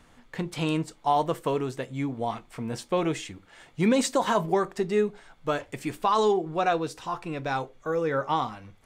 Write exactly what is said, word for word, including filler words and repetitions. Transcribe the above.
contains all the photos that you want from this photo shoot. You may still have work to do, but if you follow what I was talking about earlier on,